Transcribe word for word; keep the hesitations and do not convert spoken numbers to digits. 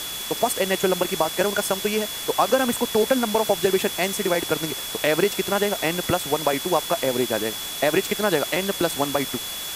तो first N natural number की बात करें उनका सम तो ये है। तो अगर हम इसको total number of observation N से डिवाइड कर देंगे तो एवरेज कितना आ जाएगा, N plus one by two आपका एवरेज आ जाएगा। एवरेज कितना आ जाएगा, N plus one by two.